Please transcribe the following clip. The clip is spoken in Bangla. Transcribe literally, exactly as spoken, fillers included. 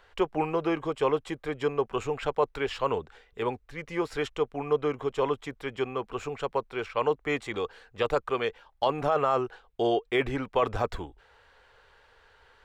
পূর্ণদৈর্ঘ্য চলচ্চিত্রের জন্য প্রশংসাপত্রের সনদ এবং তৃতীয় শ্রেষ্ঠ পূর্ণদৈর্ঘ্য চলচ্চিত্রের জন্য প্রশংসাপত্রের সনদ পেয়েছিল যথাক্রমে অন্ধা নাল ও এঢিল পরধাথু।